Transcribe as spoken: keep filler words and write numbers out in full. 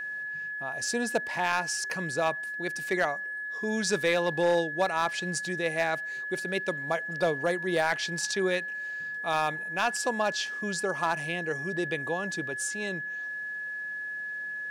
Uh, as soon as the pass comes up, we have to figure out who's available, what options do they have. We have to make the, the right reactions to it. Um, not so much who's their hot hand or who they've been going to, but seeing